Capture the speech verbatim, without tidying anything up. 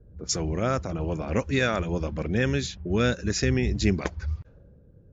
تصورات، على وضع رؤية، على وضع برنامج، ولسامي جيم بعض.